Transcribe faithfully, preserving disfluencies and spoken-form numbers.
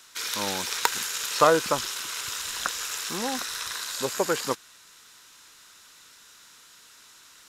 Вот. Сальса. Ну, достаточно